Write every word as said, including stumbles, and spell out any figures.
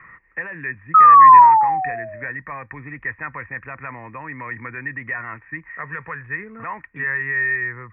Elle, elle l'a dit qu'elle avait eu des rencontres, puis elle a dit, aller poser les questions à Paul Saint-Pierre Plamondon. Il m'a, il m'a donné des garanties. Elle voulait pas le dire, là? Donc, il, il, il,